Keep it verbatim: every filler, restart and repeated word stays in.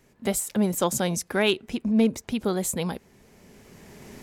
this, I mean, this all sounds great. Pe- maybe people listening might